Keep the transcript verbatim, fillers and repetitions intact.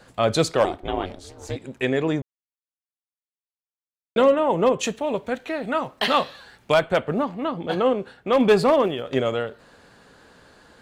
Uh, just Garak. No, I see, in Italy. No, no, no, cipolla, perché? No, no. Black pepper. No, no, non, non bisogna. You know, they're.